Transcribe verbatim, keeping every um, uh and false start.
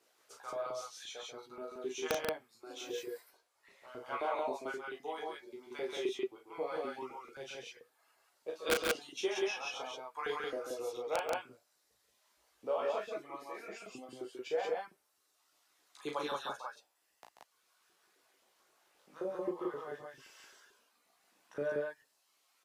Сейчас мы различаем, значит, канал с борьбой, имитацией борьбы, может начать. Это различаем, сейчас проявляем сразу, правильно? Давай сейчас демонстрируем, что мы все изучаем и пойдем спать. Так.